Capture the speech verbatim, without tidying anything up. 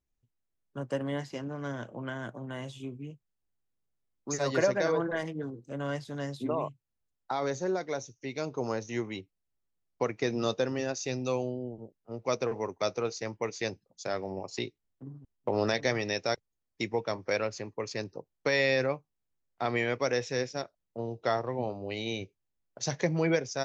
No termina siendo una, una, una S U V. O sea, yo, yo creo que, que, no veces, una S U V, que no es una S U V. No, a veces la clasifican como S U V, porque no termina siendo un, un cuatro por cuatro al cien por ciento, o sea, como así, como una camioneta tipo campero al cien por ciento, pero a mí me parece esa un carro como muy, o sea, es que es muy versátil.